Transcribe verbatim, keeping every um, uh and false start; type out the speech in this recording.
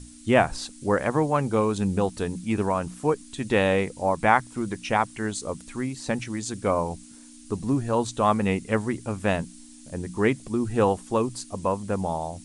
Yes, wherever one goes in Milton, either on foot today or back through the chapters of three centuries ago, the Blue Hills dominate every event, and the great Blue Hill floats above them all.